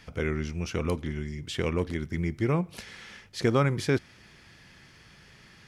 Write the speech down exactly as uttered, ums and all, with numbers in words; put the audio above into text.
περιορισμού σε ολόκληρη, σε ολόκληρη την Ήπειρο. Σχεδόν οι μισές